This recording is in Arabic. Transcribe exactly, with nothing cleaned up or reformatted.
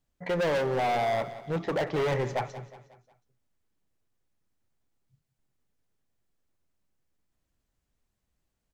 كده ولا نطلب أكل جاهز أحسن؟